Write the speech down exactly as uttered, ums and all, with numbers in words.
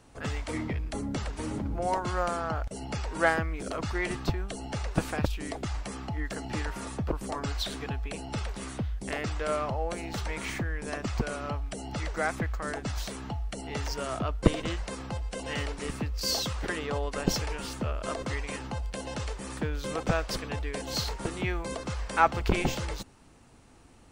I think you're getting the more uh, RAM you upgrade it to, the faster you, your computer performance is going to be. And uh, always make sure that um, your graphic card is uh, updated, and if it's pretty old, I suggest uh, upgrading it, because what that's going to do is the new applications